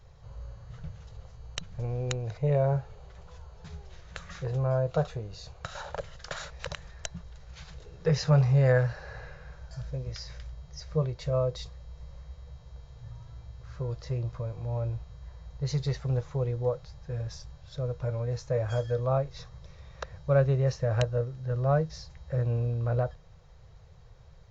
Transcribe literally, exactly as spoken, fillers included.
And here is my batteries. This one here, I think it's, it's fully charged, fourteen point one. This is just from the forty watt the solar panel. Yesterday I had the lights. What I did yesterday, I had the, the lights and my laptop